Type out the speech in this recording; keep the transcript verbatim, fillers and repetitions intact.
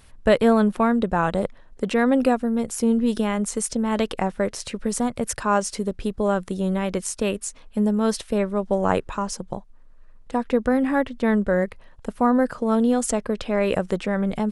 But ill-informed about it, the German government soon began systematic efforts to present its cause to the people of the United States in the most favorable light possible. Doctor Bernhard Dernburg, the former colonial secretary of the German Empire,